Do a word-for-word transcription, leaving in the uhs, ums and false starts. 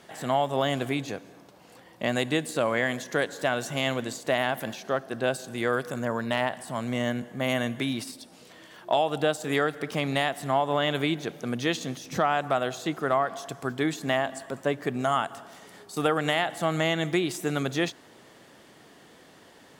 in all the land of Egypt. And they did so. Aaron stretched out his hand with his staff and struck the dust of the earth, and there were gnats on men, man and beast. All the dust of the earth became gnats in all the land of Egypt. The magicians tried by their secret arts to produce gnats, but they could not. So there were gnats on man and beast. Then the magician